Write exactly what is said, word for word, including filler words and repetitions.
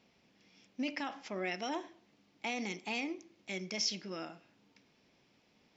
Makeup Forever N and N and Desigual